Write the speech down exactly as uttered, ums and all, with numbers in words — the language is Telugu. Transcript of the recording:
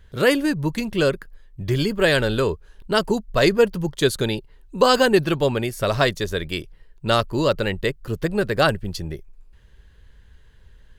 రైల్వే బుకింగ్ క్లర్క్ ఢిల్లీ ప్రయాణంలో నాకు పై బెర్త్ బుక్ చేసుకుని, బాగా నిద్రపోమని సలహా ఇచ్చేసరికి నాకు అతనంటే కృతజ్ఞతగా అనిపించింది.